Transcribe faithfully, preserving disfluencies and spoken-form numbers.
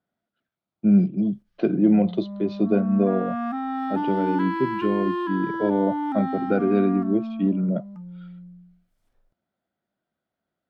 Mh, mh, t io molto spesso tendo a giocare ai videogiochi o a guardare serie TV e film.